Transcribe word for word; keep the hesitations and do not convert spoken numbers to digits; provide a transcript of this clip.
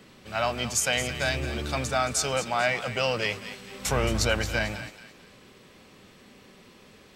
I don't need to say anything. When it comes down to it, my ability proves everything.